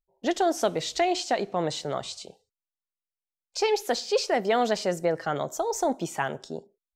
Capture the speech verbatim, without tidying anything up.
życząc sobie szczęścia i pomyślności. Czymś, co ściśle wiąże się z Wielkanocą, są pisanki.